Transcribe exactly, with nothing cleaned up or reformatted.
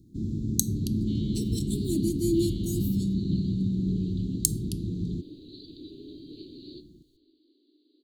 Eƒe amadede nye kɔfi.